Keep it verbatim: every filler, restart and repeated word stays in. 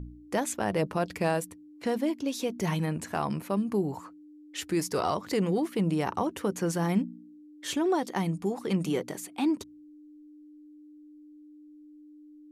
Das war der Podcast Verwirkliche deinen Traum vom Buch. Spürst du auch den Ruf in dir, Autor zu sein? Schlummert ein Buch in dir, das endlich